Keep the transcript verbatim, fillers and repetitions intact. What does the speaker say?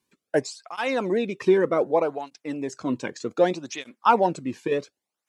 it's I am really clear about what I want in this context of going to the gym. I want to be fit.